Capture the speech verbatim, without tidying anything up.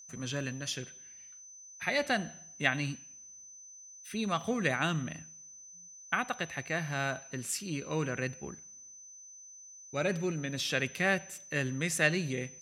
في مجال النشر. حقيقة يعني في مقولة عامة أعتقد حكاها السي او للريد بول، وريد بول من الشركات المثالية